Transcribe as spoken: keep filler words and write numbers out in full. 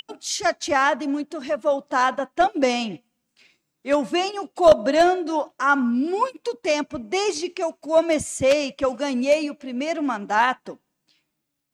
muito chateada e muito revoltada também. Eu venho cobrando há muito tempo, desde que eu comecei, que eu ganhei o primeiro mandato,